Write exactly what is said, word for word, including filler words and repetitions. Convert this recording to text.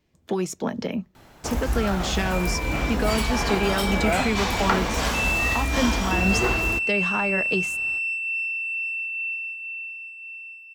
voice blending. Typically on shows, you go into a studio, you do pre-records. Oftentimes, they hire a